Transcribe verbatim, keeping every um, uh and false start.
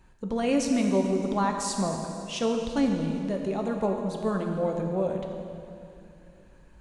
The blaze, mingled with the black smoke, showed plainly that the other boat was burning more than wood.